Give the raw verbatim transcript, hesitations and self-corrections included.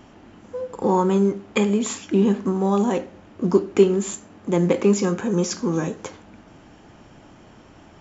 oh I mean at least you have more like good things than bad things in your primary school right